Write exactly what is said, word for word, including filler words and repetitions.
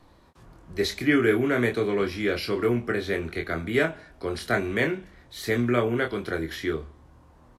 Descriure una metodologia sobre un present que canvia constantment sembla una contradicció.